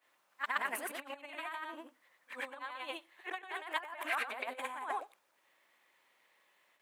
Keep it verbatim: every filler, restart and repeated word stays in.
หนังสือพิมพ์ในนั้นดูทำไมดูหนังสือพิมพ์